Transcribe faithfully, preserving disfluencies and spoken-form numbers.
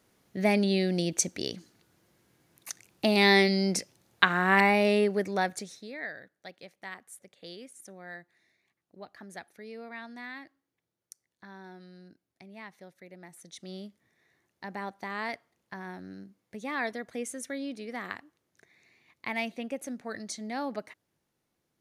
than you need to be. And I would love to hear, like, if that's the case or what comes up for you around that. Um, and yeah, feel free to message me about that. Um, but yeah, are there places where you do that? And I think it's important to know because